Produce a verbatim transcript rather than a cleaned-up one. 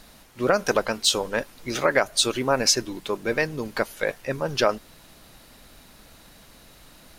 Durante la canzone, il ragazzo rimane seduto bevendo un caffè e mangiando